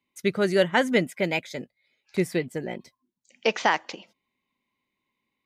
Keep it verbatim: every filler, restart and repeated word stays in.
It's because your husband's connection to Switzerland. Exactly.